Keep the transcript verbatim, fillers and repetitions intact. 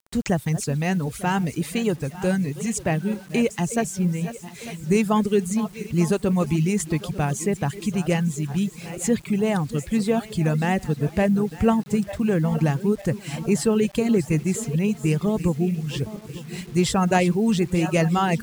toute la fin de semaine aux femmes et filles autochtones disparues et assassinées. Dès vendredi, les automobilistes qui passaient par Kitigan-Zibi circulaient entre plusieurs kilomètres de panneaux plantés tout le long de la route et sur lesquels étaient dessinées des robes rouges. Des chandails rouges étaient également